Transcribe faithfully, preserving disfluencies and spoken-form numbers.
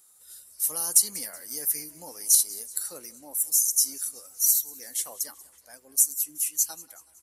弗拉基米尔·耶菲莫维奇·克里莫夫斯基赫，苏联少将，白俄罗斯军区参谋长。